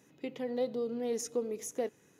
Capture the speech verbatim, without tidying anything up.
फिर ठंडे दूध में इसको मिक्स कर